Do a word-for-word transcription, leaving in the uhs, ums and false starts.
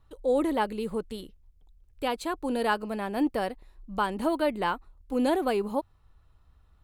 ओढ लागली होती. त्याच्या पुनरागमनानंतर बांधवगडला पुनर्वैभव